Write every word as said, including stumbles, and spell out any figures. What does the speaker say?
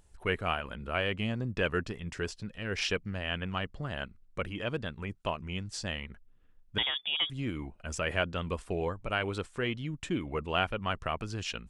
Quake Island, I again endeavored to interest an airship man in my plan, but he evidently thought me insane. Then you, as I had done before, but I was afraid you too would laugh at my proposition.